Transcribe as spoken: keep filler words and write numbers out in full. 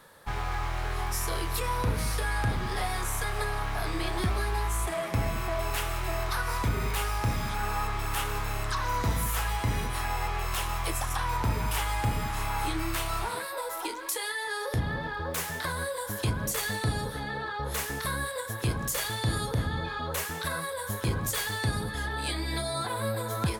So you should listen up, I mean it when I say I'm not afraid. It's okay, you know I love you too. I love you too. I love you too. I love you too. You know I love you